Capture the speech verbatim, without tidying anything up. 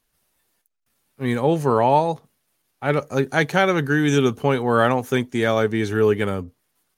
I mean, overall, I don't. I, I kind of agree with you to the point where I don't think the L I V is really going to